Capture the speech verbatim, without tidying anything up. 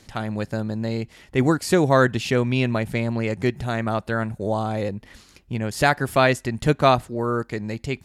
time with them, and they, they worked so hard to show me and my family a good time out there on Hawaii, and, you know, sacrificed and took off work, and they take